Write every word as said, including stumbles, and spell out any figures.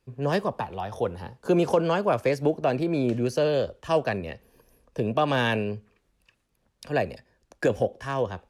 น้อยกว่าแปดร้อยคนฮะคือมีคนน้อยกว่า Facebook ตอนที่มียูเซอร์เท่ากันเนี่ยถึงประมาณเท่าไหร่เนี่ยเกือบหกเท่าครับ